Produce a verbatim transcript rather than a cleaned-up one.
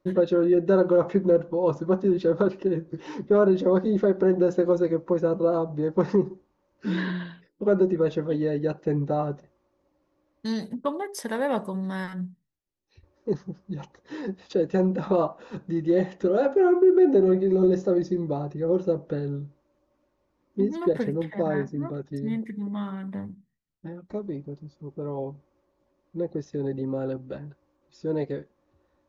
mi facevo diventare ancora più nervoso. Infatti dicevo perché mia madre diceva ma chi gli fai prendere queste cose che poi si arrabbia. E poi quando ti faceva gli, gli attentati. Mm, con me ce l'aveva con me. Gli att- Cioè ti andava di dietro. Eh, probabilmente non, non le stavi simpatica, forse a pelle. Mi Ma dispiace, non perché? fai Non ho fatto simpatia. niente di male. Eh, ho capito, tesoro, però non è questione di male o bene. È questione che